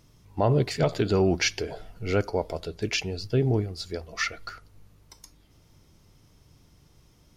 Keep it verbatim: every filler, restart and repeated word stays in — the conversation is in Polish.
"Mamy kwiaty do uczty," rzekła patetycznie, zdejmując wianuszek.